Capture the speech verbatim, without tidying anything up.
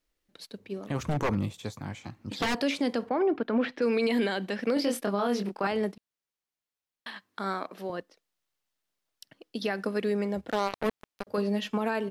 поступила. Я уж не помню, если честно, вообще. Ничего. Я точно это помню, потому что у меня на отдохнуть оставалось буквально... А, вот. Я говорю именно про такой, знаешь, моральный